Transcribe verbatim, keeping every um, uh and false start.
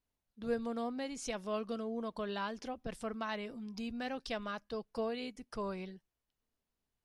Due monomeri si avvolgono uno con l'altro per formare un dimero chiamato coiled coil.